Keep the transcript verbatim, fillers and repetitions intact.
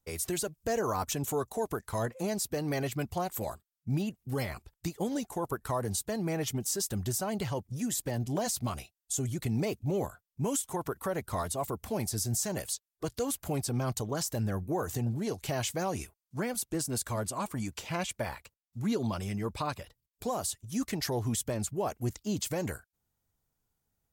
there's a better option for a corporate card and spend management platform. Meet Ramp, the only corporate card and spend management system designed to help you spend less money so you can make more. Most corporate credit cards offer points as incentives, but those points amount to less than their worth in real cash value. Ramp's business cards offer you cash back, real money in your pocket. Plus, you control who spends what with each vendor.